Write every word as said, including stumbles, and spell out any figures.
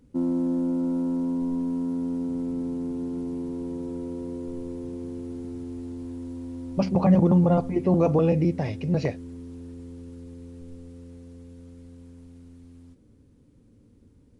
Mas, bukannya Gunung Merapi itu nggak boleh ditaikin, Mas ya?